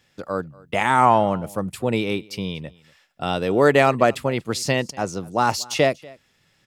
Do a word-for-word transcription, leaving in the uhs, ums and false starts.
are down from twenty eighteen. Uh, they were down by twenty percent as of last check.